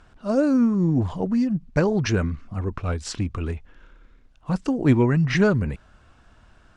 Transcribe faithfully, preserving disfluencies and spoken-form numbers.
"Oh, are we in Belgium?" I replied sleepily. "I thought we were in Germany."